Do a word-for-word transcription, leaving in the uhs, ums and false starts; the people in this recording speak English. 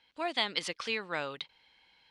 Before them is a clear road.